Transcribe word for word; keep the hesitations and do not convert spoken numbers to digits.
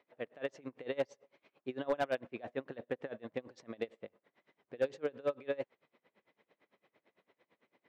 despertar ese interés y de una buena planificación que les preste la atención que se merece. Pero hoy sobre todo quiero decir